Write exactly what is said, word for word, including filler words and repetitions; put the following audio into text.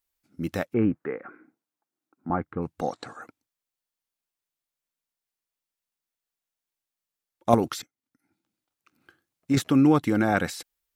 Mitä ei tee. Michael Porter. Aluksi. Istun nuotion ääressä